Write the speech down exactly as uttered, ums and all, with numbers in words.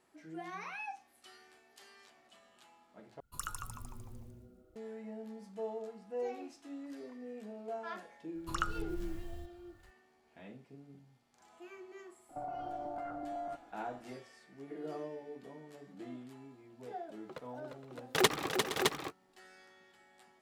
Williams boys, they still mean a lot to you. Hank and I guess we're all gonna be what we're gonna be.